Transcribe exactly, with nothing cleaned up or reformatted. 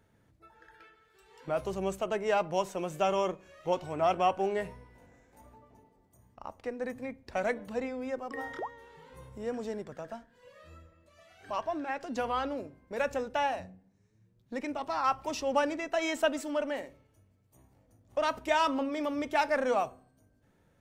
मैं तो समझता था कि आप बहुत समझदार और बहुत होनहार बाप होंगे। आपके अंदर इतनी ठरक भरी हुई है पापा, ये मुझे नहीं पता था। पापा मैं तो जवान हूं, मेरा चलता है, लेकिन पापा आपको शोभा नहीं देता ये सब इस उम्र में। और आप क्या मम्मी मम्मी क्या कर रहे हो आप?